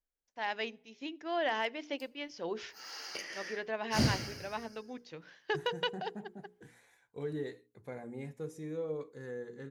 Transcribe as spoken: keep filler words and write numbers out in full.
Hasta veinticinco horas. Hay veces que pienso, uff, no quiero trabajar más, estoy trabajando mucho. Oye, para mí esto ha sido eh, el